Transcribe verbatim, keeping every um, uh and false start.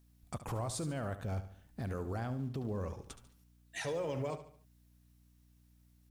across America and around the world. Hello and welcome.